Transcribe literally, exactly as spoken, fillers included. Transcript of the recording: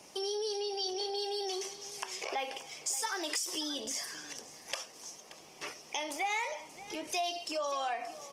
Like sonic speed. And then you take your